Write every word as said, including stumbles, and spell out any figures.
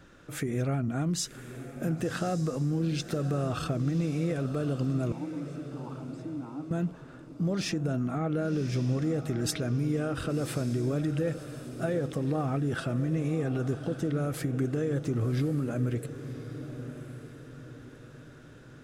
في إيران أمس انتخاب مجتبى خامنئي البالغ من العمر ستة وخمسين عاما مرشدا أعلى للجمهورية الإسلامية خلفا لوالده آية الله علي خامنئي الذي قتل في بداية الهجوم الأمريكي.